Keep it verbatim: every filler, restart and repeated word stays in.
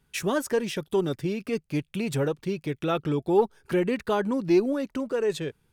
વિશ્વાસ કરી શકતો નથી કે કેટલી ઝડપથી કેટલાક લોકો ક્રેડિટ કાર્ડનું દેવું એકઠું કરે છે.